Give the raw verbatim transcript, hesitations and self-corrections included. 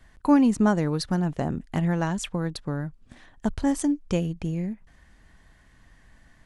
Corny's mother was one of them, and her last words were, "A pleasant day, dear."